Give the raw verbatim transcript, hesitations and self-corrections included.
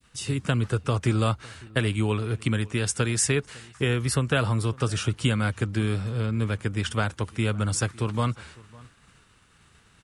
Itt említette Attila, elég jól kimeríti ezt a részét, viszont elhangzott az is, hogy kiemelkedő növekedést vártok ti ebben a szektorban.